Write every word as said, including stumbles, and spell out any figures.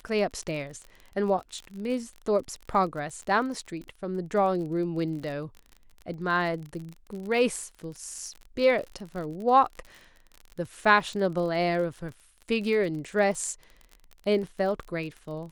Clay upstairs and watched Miss Thorpe's progress down the street from the drawing-room window, admired the graceful spirit of her walk, the fashionable air of her figure and dress, and felt grateful